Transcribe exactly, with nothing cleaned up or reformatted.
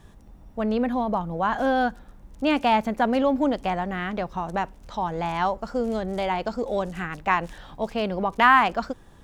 วันนี้มันโทรมาบอกหนูว่าเออเนี่ยแกฉันจะไม่ร่วมหุ้นกับแกแล้วนะเดี๋ยวขอแบบถอนแล้วก็คือเงินใดๆก็คือโอนหารกันโอเคหนูก็บอกได้ก็คือ